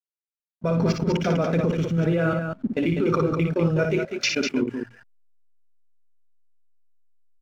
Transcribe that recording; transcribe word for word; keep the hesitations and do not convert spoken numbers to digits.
banku sukurtsal bateko zuzendaria delitu ekonomikoengatik atxilotu du.